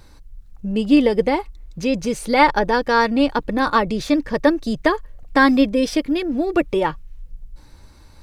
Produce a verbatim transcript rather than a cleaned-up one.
मिगी लगदा ऐ जे जिसलै अदाकार ने अपना आडीशन खतम कीता तां निर्देशक ने मूंह् बट्टेआ।